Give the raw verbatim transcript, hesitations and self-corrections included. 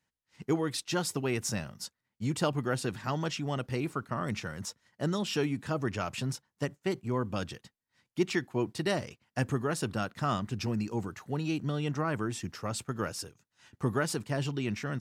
It works just the way it sounds. You tell Progressive how much you want to pay for car insurance, and they'll show you coverage options that fit your budget. Get your quote today at Progressive dot com to join the over twenty-eight million drivers who trust Progressive. Progressive Casualty Insurance